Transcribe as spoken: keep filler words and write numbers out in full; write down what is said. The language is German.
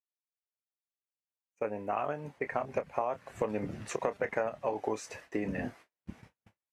Seinen Namen bekam der Park von dem Zuckerbäcker August Dehne.